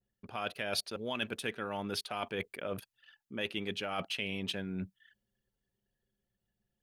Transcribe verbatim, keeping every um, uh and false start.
podcasts, one in particular on this topic of making a job change and